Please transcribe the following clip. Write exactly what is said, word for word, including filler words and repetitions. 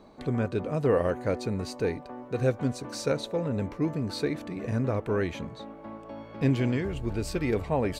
implemented other arc huts in the state that have been successful in improving safety and operations. Engineers with the City of Holly